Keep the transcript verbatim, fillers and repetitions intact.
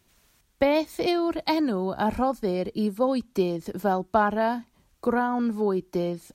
Beth yw'r enw a rhoddir i fwydydd fel bara, grawnfwydydd